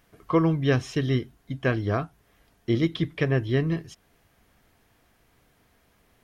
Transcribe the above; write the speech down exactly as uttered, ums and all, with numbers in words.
Columbia Selle Italia et l'équipe canadienne St.